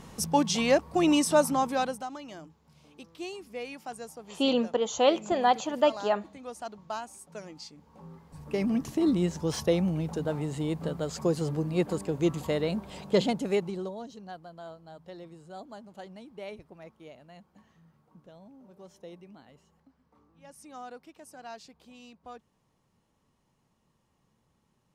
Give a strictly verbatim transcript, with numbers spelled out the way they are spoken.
por início às nove horas da manhã. Фильм «Пришельцы на чердаке». Fiquei muito feliz, gostei muito da visita, das coisas bonitas que eu vi diferente, que a gente vê de longe na, na, na televisão, mas não faz nem ideia como é que é, né? Então, eu gostei demais. E a senhora, o que, que a senhora acha que pode...